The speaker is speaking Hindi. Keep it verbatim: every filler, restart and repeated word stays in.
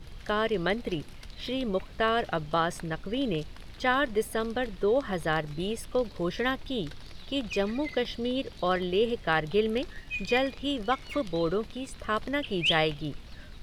कार्य मंत्री श्री मुख्तार अब्बास नकवी ने चार दिसंबर दो हज़ार बीस को घोषणा की कि जम्मू कश्मीर और लेह कारगिल में जल्द ही वक्फ बोर्डों की स्थापना की जाएगी